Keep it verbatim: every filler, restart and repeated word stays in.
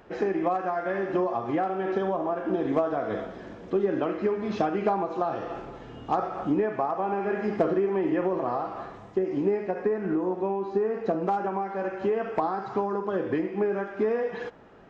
ऐसे रिवाज आ गए जो अगियार में थे वो हमारे अपने रिवाज आ गए। तो ये लड़कियों की शादी का मसला है। अब इन्हें बाबा नगर की तकरीर में ये बोल रहा कि इन्हें कहते लोगों से चंदा जमा करके पांच करोड़ रुपए बैंक में रख के